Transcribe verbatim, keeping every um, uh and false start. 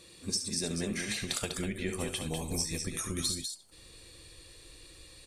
uns dieser menschlichen Tragödie heute Morgen sehr begrüßt.